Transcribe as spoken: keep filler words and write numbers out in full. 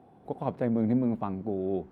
ก็ขอบใจมึงที่มึงฟังกู